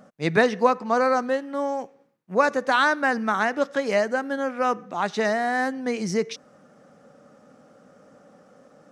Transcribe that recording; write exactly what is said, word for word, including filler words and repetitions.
ما يبقاش جواك مرارة منه وتتعامل معاه بقيادة من الرب عشان ما يأذيكش.